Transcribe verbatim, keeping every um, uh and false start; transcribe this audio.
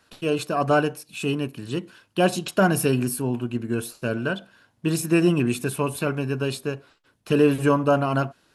ya işte adalet şeyini etkileyecek. Gerçi iki tane sevgilisi olduğu gibi gösterdiler. Birisi dediğin gibi işte sosyal medyada işte televizyonda hani ana